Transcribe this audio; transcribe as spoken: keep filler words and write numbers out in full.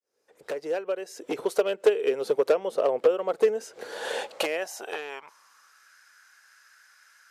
calle Álvarez, y justamente eh, nos encontramos a don Pedro Martínez, que es... Eh,